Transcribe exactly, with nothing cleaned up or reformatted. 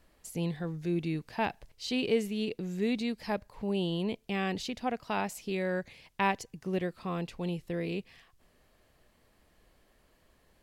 seen her Voodoo Cup. She is the Voodoo Cup Queen, and she taught a class here at GlitterCon twenty-three.